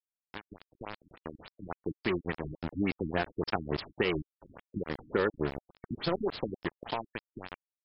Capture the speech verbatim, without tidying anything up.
you can have to kind of stay like surface. It's almost like you're popping